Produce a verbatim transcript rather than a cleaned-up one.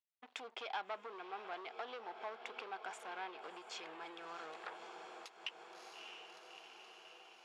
Tuke Ababu na Mamba ne olimo paw tuke ma Kasarani odiechieng' manyoro.